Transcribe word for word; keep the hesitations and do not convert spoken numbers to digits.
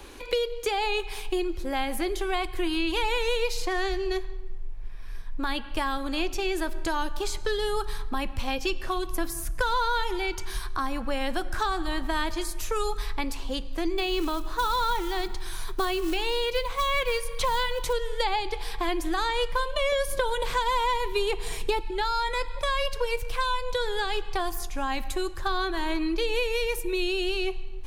Day in pleasant recreation. My gown it is of darkish blue, my petticoats of scarlet. I wear the collar that is true, and hate the name of harlot. My maiden head is turned to lead, and like a millstone heavy. Yet none at night with candlelight doth strive to come and ease me.